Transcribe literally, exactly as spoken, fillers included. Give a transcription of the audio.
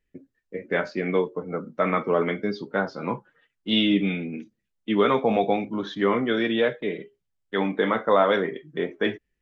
esté haciendo pues na- tan naturalmente en su casa, ¿no? Y, mm, y bueno, como conclusión, yo diría que, que un tema clave de, de esta